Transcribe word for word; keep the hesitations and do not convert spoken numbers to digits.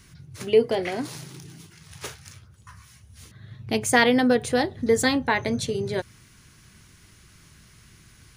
blue color. Next, saree number twelve, design pattern changer.